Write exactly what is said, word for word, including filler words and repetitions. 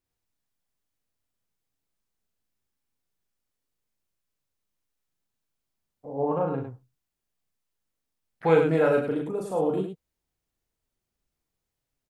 Órale. Pues mira, de películas favoritas.